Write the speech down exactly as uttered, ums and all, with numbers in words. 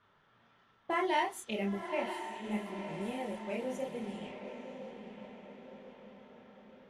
Palas era mujer, la compañía de juegos del Venir.